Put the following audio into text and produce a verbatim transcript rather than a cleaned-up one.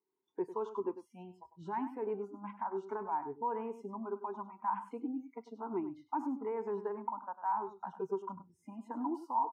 pessoas com deficiência já inseridas no mercado de trabalho. Porém, esse número pode aumentar significativamente. As empresas devem contratar as pessoas com deficiência não só